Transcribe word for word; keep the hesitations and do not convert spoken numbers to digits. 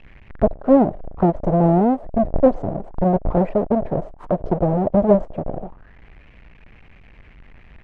But Grant points to names and persons in the partial interests of today and yesterday.